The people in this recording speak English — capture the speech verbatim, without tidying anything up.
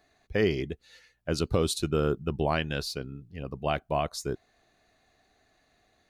paid, as opposed to the the blindness and, you know, the black box that